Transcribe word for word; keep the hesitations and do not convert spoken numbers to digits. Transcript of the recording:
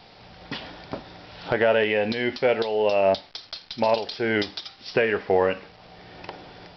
I got a, a new Federal uh, Model two stator for it.